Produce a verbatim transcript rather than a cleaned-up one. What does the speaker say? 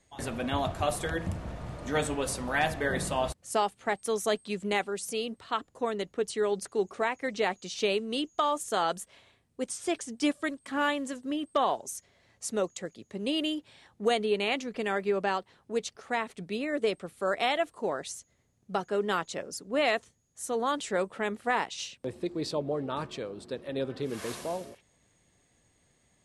It's a vanilla custard drizzled with some raspberry sauce. Soft pretzels like you've never seen, popcorn that puts your old school Cracker Jack to shame, meatball subs with six different kinds of meatballs. Smoked turkey panini. Wendy and Andrew can argue about which craft beer they prefer. And, of course, Bucco nachos with cilantro creme fraiche. I think we saw more nachos than any other team in baseball.